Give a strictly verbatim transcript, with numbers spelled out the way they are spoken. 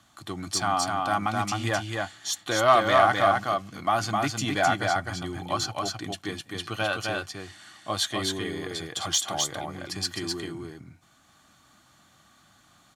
dokumentarer. Der er mange af de her større, større værker, værker, meget sådan vigtige, vigtige værker, værker, som han jo også har brugt inspireret, inspireret til at skrive, skrive altså, Tolstoj, til at skrive, skrive